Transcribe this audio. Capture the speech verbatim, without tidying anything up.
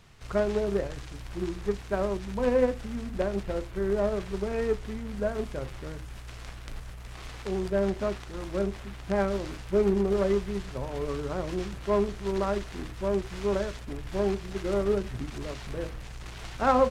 Crying of the ashes, please get down the way to you, Doncaster, out of the way to you, Doncaster. Old Doncaster went to town, swinging the ladies all around. He swung to the right, he swung to the left, he swung to the girl that he loved best. Out